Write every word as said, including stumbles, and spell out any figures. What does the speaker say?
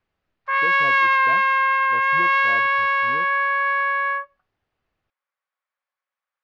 Deshalb ist das, was hier gerade passiert,